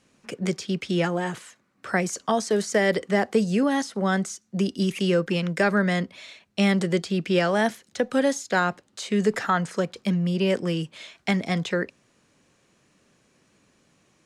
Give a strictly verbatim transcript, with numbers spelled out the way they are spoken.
The T P L F. Price also said that the U S wants the Ethiopian government and the T P L F to put a stop to the conflict immediately and enter